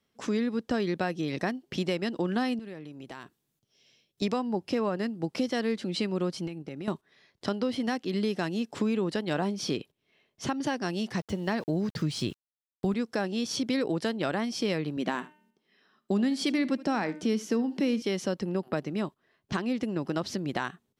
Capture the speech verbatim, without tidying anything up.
구 일부터 일 박 이 일간 비대면 온라인으로 열립니다. 이번 목회원은 목회자를 중심으로 진행되며 전도신학 일, 이 강이 구 일 오전 열한 시, 삼, 사 강이 같은 날 오후 두 시, 오, 육 강이 십 일 오전 열한 시에 열립니다. 오는 십 일부터 알티에스 홈페이지에서 등록받으며 당일 등록은 없습니다.